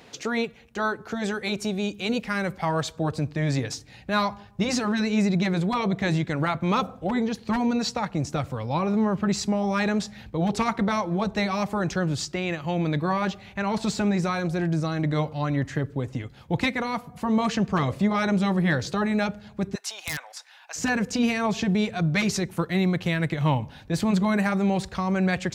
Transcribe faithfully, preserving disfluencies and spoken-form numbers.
Street, dirt, cruiser, A T V, any kind of power sports enthusiast. Now, these are really easy to give as well because you can wrap them up or you can just throw them in the stocking stuffer. A lot of them are pretty small items, but we'll talk about what they offer in terms of staying at home in the garage and also some of these items that are designed to go on your trip with you. We'll kick it off from Motion Pro. A few items over here, starting up with the T-handles. A set of T-handles should be a basic for any mechanic at home. This one's going to have the most common metrics